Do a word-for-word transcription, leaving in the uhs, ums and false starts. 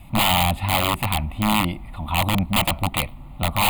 มาใช้สถานที่ของเขาคือมาจากภูเก็ตแล้วก็